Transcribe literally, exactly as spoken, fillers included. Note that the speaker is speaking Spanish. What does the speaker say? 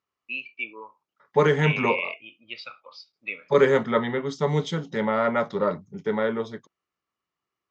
artístico, Por ejemplo, eh, y, y esas cosas. Dime. por ejemplo, a mí me gusta mucho el tema natural, el tema de los